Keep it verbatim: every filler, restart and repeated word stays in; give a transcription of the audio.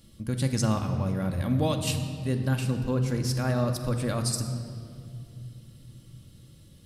Go check his art out while you're at it. And watch the National Portrait Sky Arts Portrait Artist